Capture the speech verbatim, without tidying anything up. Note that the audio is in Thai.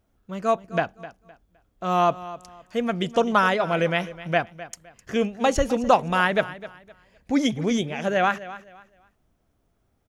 ไม่ก็แบบเอ่อให้มันมีต้นไม้ออกมาเลยไหมแบบคือไม่ใช่ซุ้มดอกไม้แบบผู้หญิงผู้หญิงอะเข้าใจปะ